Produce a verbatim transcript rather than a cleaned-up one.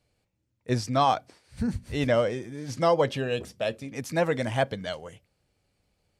is not, you know, it's not what you're expecting. It's never going to happen that way.